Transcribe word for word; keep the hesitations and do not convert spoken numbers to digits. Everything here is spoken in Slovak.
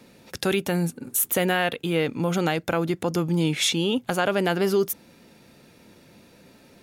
ktorý ten scenár je možno najpravdepodobnejší a zároveň nadväzujúc